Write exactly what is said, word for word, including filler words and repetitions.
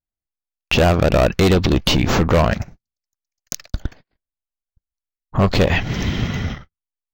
java.awt for drawing. Okay.